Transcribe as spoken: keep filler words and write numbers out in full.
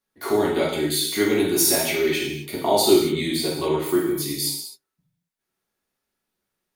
Core inductors, driven into saturation, can also be used at lower frequencies.